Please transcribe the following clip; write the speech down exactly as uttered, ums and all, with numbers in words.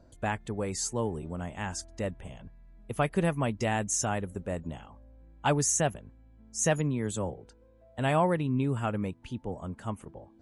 backed away slowly when I asked deadpan if I could have my dad's side of the bed now. I was seven, seven years old, and I already knew how to make people uncomfortable.